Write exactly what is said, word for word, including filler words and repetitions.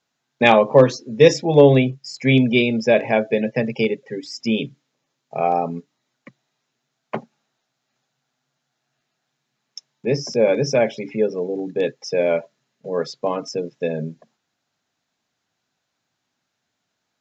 Now, of course, this will only stream games that have been authenticated through Steam. Um, this uh, this actually feels a little bit uh, more responsive than